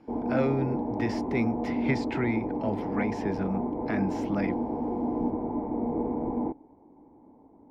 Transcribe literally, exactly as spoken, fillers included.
own distinct history of racism and slavery.